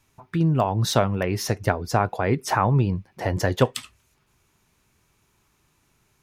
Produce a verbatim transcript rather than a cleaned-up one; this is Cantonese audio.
邊朗上里食油炸鬼炒麵艇仔粥